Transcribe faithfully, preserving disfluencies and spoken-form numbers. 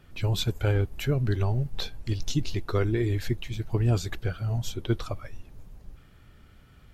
Durant cette période turbulente, il quitte l'école et effectue ses premières expériences de travail.